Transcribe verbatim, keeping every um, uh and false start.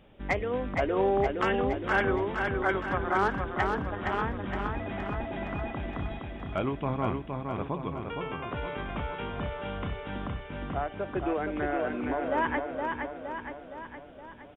الو الو الو الو الو الو طهران الو طهران الو طهران تفضل تفضل. اعتقد ان الموضوع لا لا لا